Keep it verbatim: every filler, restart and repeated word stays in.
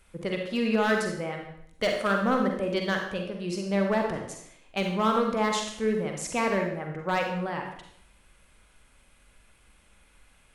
within a few yards of them, that for a moment they did not think of using their weapons, and Ronald dashed through them, scattering them to right and left.